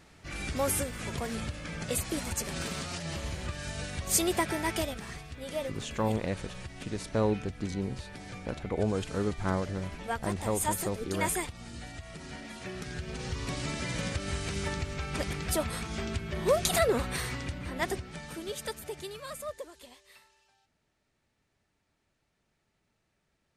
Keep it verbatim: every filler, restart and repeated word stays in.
もうすぐここに エスピー たちが来る。死にたくなければ逃げる。 With a strong effort, she dispelled the dizziness that had almost overpowered her and held herself erect. ちょ、本気なの？あなた国一つ敵に回そうってわけ？